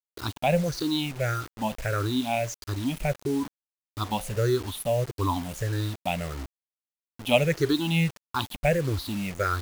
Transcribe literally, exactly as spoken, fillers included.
اکبر محسنی و با ترانه‌ای از کریم فتور و با صدای استاد غلام حسین بنان. جالبه که بدونید اکبر محسنی و